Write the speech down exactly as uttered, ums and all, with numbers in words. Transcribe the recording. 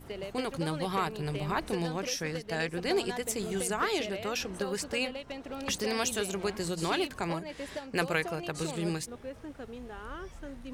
Рахунок набагато, набагато молодшої людини, і ти це юзаєш для того, щоб довести, що ти не можеш це зробити з однолітками, наприклад, або з людьми